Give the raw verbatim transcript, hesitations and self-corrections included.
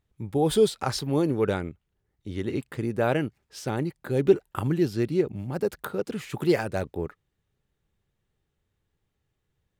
بہٕ اوسُس اسمٲنۍ وُڑان ییٚلہ أکۍ خریدارن سانہِ قٲبل عملہِ ذریعہ مدد خٲطرٕ شکریہ ادا کوٚر۔